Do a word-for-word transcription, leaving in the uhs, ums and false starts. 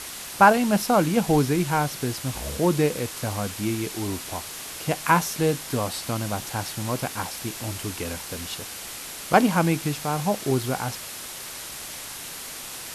برای مثال یه حوزه‌ای هست به اسم خود اتحادیه اروپا که اصل داستان و تصمیمات اصلی اون تو گرفته میشه، ولی همه کشورها عضو اصل